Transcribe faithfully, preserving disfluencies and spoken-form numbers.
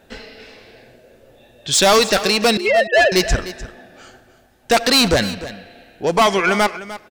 تساوي تقريبا لتر تقريبا. وبعض العلماء